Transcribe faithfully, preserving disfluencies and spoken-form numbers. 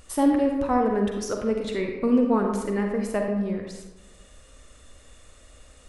Assembly of Parliament was obligatory only once in every seven years.